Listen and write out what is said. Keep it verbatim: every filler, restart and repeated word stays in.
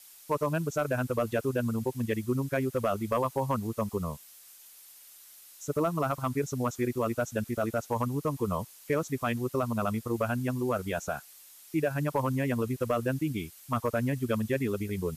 Potongan besar dahan tebal jatuh dan menumpuk menjadi gunung kayu tebal di bawah pohon wutong kuno. Setelah melahap hampir semua spiritualitas dan vitalitas pohon wutong kuno, Chaos Divine Wood telah mengalami perubahan yang luar biasa. Tidak hanya pohonnya yang lebih tebal dan tinggi, mahkotanya juga menjadi lebih rimbun.